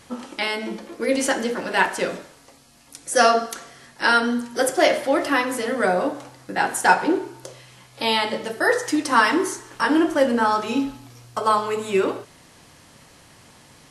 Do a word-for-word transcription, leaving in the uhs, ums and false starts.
And we're going to do something different with that too. So um, let's play it four times in a row without stopping. And the first two times, I'm going to play the melody along with you.